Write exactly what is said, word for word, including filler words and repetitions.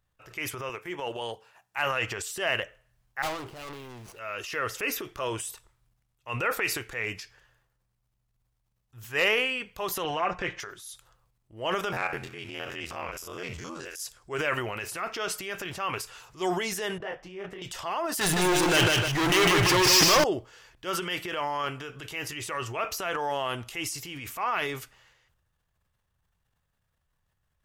the case with other people. Well, as I just said, Allen County's uh, Sheriff's Facebook post on their Facebook page, they posted a lot of pictures. One of them happened to be DeAnthony Thomas. So they do this with everyone. It's not just DeAnthony Thomas. The reason that DeAnthony Thomas is news and that, that your neighbor Joe Schmo doesn't make it on the, the Kansas City Star's website or on K C T V five